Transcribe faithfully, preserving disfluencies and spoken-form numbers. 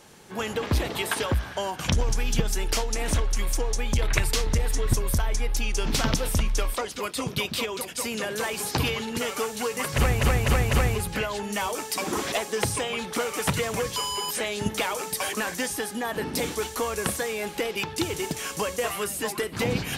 Window check yourself on uh, warriors and Conans. Hope euphoria can slow dance with society. The driver seat, the first one to get killed. Seen a light-skinned nigga with his brain, brain, brain, brains blown out at the same burger sandwich, same gout. Now this is not a tape recorder saying that he did it, but ever since that day